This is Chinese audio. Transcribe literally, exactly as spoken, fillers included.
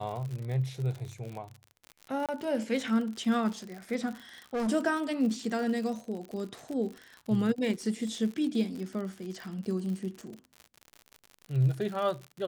啊，里面吃的很凶吗？啊，对，非常挺好吃的呀，非常。我就刚刚跟你提到的那个火锅兔，我们嗯每次去吃必点一份儿肥肠丢进去煮。嗯，那非常要要